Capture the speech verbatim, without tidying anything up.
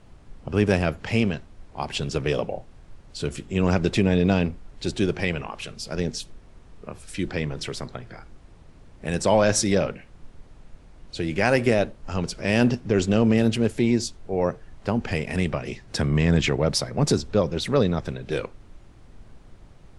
I believe they have payment options available. So if you don't have the two ninety-nine, just do the payment options. I think it's a few payments or something like that. And it's all S E O'd. So you got to get a home, and there's no management fees, or don't pay anybody to manage your website. Once it's built, there's really nothing to do.